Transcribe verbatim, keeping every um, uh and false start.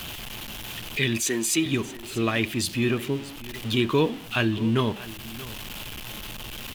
El sencillo Life is Beautiful llegó al No.